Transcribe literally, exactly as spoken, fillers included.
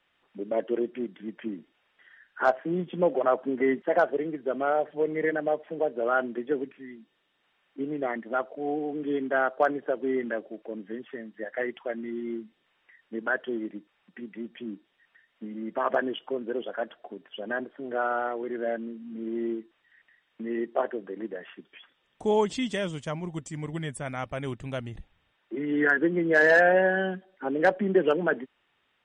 mubato reP D P. Asi chinogona kunge chakavhiringidza mafonere namapfungwa dzavanhu ndechekuti inini handina kunge ndakwanisa kuenda kuconventions yakaitwa nebato iri P D P. Pava nezvikonzero zvakati kuti zvandisingawirirani nepart of the leadership. Ko chii chaizvo chamuri kuti muri kunetsana apa neutungamiri? Handinge nyaya handingapinde zvangu